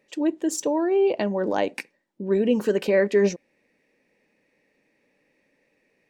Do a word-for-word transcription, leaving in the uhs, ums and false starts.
with the story and we're like rooting for the characters.